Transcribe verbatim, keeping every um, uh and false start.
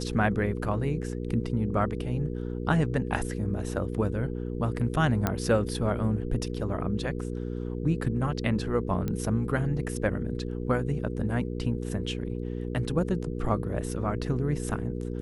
My brave colleagues, continued Barbicane, I have been asking myself whether, while confining ourselves to our own particular objects, we could not enter upon some grand experiment worthy of the nineteenth century, and whether the progress of artillery science